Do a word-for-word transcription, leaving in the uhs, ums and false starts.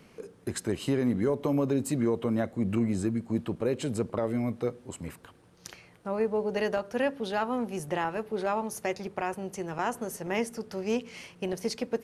екстрахирани, било то мъдреци, било то някои други зъби, които пречат за правилната усмивка. Много ви благодаря, докторе. Пожелавам ви здраве, пожелавам светли празници на вас, на семейството ви и на всички пациенти.